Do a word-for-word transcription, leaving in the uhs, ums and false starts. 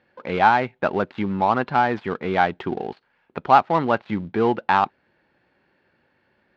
A I that lets you monetize your A I tools. The platform lets you build apps